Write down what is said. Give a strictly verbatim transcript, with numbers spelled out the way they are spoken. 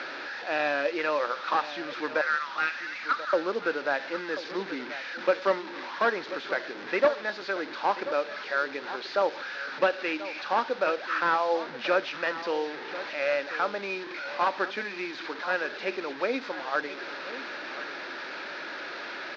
uh, you know, her costumes were better and all that. A little bit of that in this movie, but from Harding's perspective, they don't necessarily talk about Kerrigan herself, but they talk about how judgmental and how many opportunities were kind of taken away from Harding